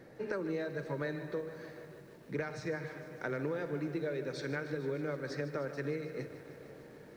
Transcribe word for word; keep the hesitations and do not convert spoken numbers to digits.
Esta unidad de fomento, gracias a la nueva política habitacional del gobierno de la presidenta Bachelet,